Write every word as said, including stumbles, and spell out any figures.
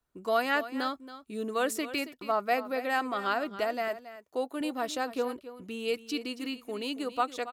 गोंयांत न युनिवर्सिटींत वा वेगवेगळ्या महाविद्यालयांत कोंकणी भाशा घेवन बी ए ची डिग्री कोणीय घेवपाक शकता.